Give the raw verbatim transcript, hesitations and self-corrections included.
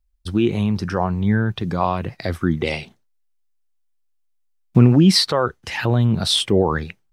as we aim to draw nearer to God every day. When we start telling a story